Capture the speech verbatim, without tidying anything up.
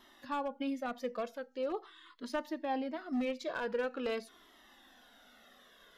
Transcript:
आप अपने हिसाब से कर सकते हो। तो सबसे पहले ना मिर्च, अदरक, लहसुन